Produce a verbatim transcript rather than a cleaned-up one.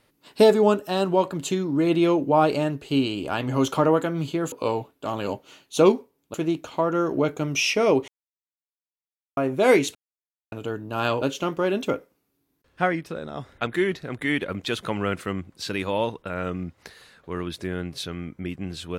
Hey everyone, and welcome to Radio Y N P. I'm your host, Carter Wickham, here for O'Donnell. So, for the Carter Wickham Show, my very special Senator Niall. Let's jump right into it. How are you today, Niall? I'm good, I'm good. I'm just come around from City Hall, um, where I was doing some meetings with